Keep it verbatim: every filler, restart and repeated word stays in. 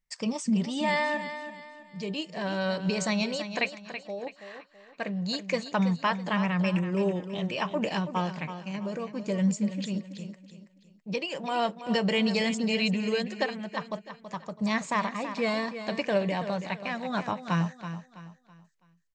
Kayaknya sendirian. Jadi, eee, biasanya nih trik aku, pergi ke tempat rame-rame dulu, nanti aku udah hafal track-nya, baru aku jalan sendiri, gitu. Jadi, me nggak berani jalan sendiri duluan tuh karena takut takut nyasar aja, tapi kalau udah hafal track-nya aku nggak papa.